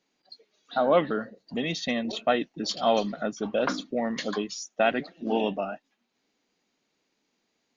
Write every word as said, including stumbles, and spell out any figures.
However, many fans cite this album as the best form of a static lullaby.